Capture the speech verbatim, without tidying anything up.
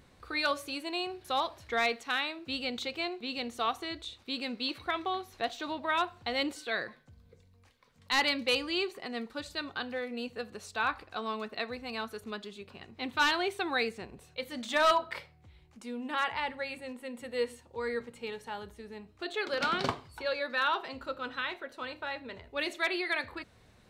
Creole seasoning, salt, dried thyme, vegan chicken, vegan sausage, vegan beef crumbles, vegetable broth, and then stir. Add in bay leaves and then push them underneath of the stock along with everything else as much as you can. And finally, some raisins. It's a joke. Do not add raisins into this or your potato salad, Susan. Put your lid on, seal your valve, and cook on high for twenty-five minutes. When it's ready, you're gonna quick